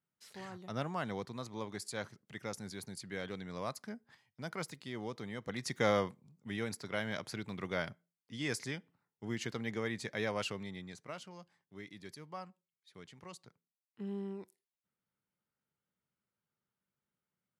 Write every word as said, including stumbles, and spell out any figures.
слали. А нормально. Вот у нас была в гостях прекрасно известная тебе Алена Миловацкая. Она как раз-таки, вот у нее политика в ее инстаграме абсолютно другая. Если вы что-то мне говорите, а я вашего мнения не спрашивала, вы идете в бан. Все очень просто. Mm.